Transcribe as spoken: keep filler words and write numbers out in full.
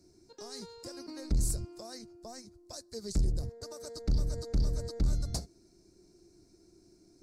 Ai, quero que delícia, vai, vai, vai, pervertida.